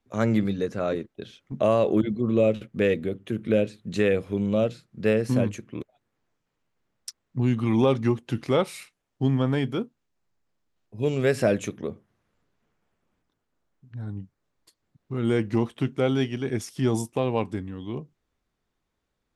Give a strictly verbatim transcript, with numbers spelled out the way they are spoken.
hangi millete aittir? A. Uygurlar, B. Göktürkler, C. Hunlar, D. Hmm. Selçuklular. Uygurlar, Göktürkler. Hun ve neydi? Hun ve Selçuklu. Yani böyle Göktürklerle ilgili eski yazıtlar var deniyordu.